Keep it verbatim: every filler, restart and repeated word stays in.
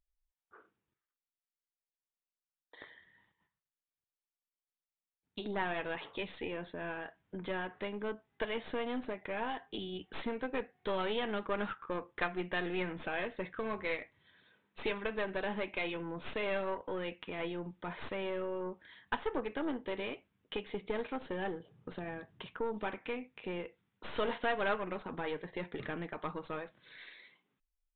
Y la verdad es que sí, o sea, ya tengo tres años acá y siento que todavía no conozco Capital bien, ¿sabes? Es como que siempre te enteras de que hay un museo o de que hay un paseo. Hace poquito me enteré que existía el Rosedal, o sea, que es como un parque que solo está decorado con rosas. Va, yo te estoy explicando y capaz vos sabes.